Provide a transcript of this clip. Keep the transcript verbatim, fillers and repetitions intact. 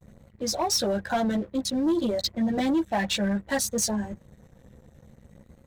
is also a common intermediate in the manufacture of pesticides.